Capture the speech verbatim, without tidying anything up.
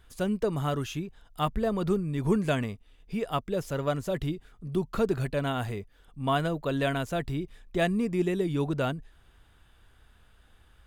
संत महाऋषी आपल्यामधून निघून जाणे ही आपल्या सर्वांसाठी दुःखद घटना आहे, मानव कल्याणासाठी त्यांनी दिलेले योगदान